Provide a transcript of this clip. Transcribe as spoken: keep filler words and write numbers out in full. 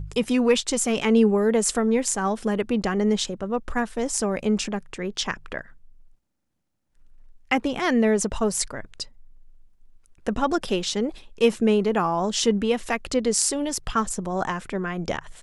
If you wish to say any word as from yourself, let it be done in the shape of a preface or introductory chapter. At the end, there is a postscript. The publication, if made at all, should be effected as soon as possible after my death.